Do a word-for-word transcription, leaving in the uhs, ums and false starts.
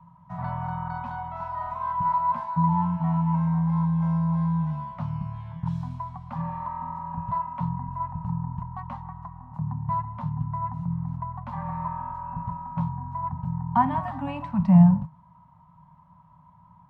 Another great hotel.